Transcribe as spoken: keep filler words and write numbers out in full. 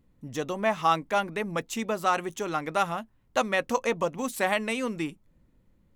ਜਦੋਂ ਮੈਂ ਹਾਂਗਕਾਂਗ ਦੇ ਮੱਛੀ ਬਾਜ਼ਾਰ ਵਿੱਚੋਂ ਲੰਘਦਾ ਹਾਂ ਤਾਂ ਮੈਂਥੋਂ ਇਹ ਬਦਬੂ ਸਹਿਣ ਨਹੀਂ ਹੁੰਦੀ।